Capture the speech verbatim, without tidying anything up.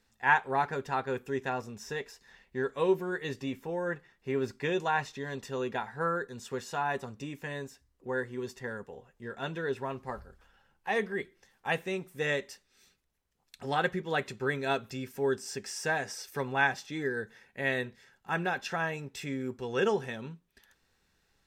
At Rocco Taco three thousand six, your over is Dee Ford. He was good last year until he got hurt and switched sides on defense where he was terrible. Your under is Ron Parker. I agree. I think that a lot of people like to bring up Dee Ford's success from last year, and I'm not trying to belittle him.